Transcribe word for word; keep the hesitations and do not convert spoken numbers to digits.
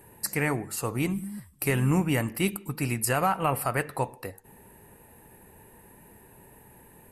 Es creu sovint que el nubi antic utilitzava l'alfabet copte.